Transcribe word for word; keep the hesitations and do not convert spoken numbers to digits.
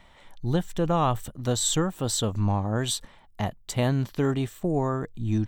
lifted off the surface of Mars at ten thirty-four U